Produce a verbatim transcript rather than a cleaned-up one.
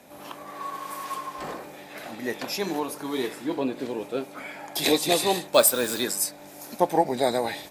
Блять, ну чем его расковырять? Ёбаный ты в рот, а? Вот с ножом пасть разрезать. Попробуй, да, давай.